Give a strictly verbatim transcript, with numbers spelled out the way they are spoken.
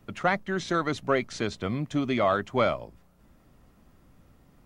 the tractor service brake system to the R twelve.